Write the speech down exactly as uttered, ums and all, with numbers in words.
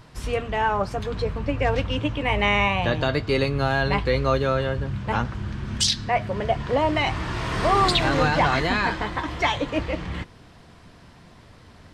Xiêm đâu, Sabuche không thích đâu, Ricky thích cái này nè. Cho, cho Ricky lên lên trên ngồi cho cho cho. Đây. Đây của mình đây, lên đây. Ô, à, ngồi ăn rồi nhá. Chạy.